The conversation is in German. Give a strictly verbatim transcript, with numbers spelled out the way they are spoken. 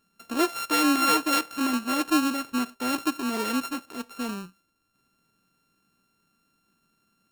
Brustbeinhaare kann man heute jedoch noch deutlich in der Landschaft erkennen.